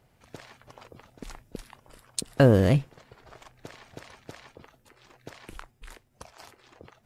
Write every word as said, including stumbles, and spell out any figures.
เอ๋ย